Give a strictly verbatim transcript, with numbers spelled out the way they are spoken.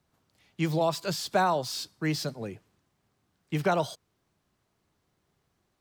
You've lost a spouse recently. You've got a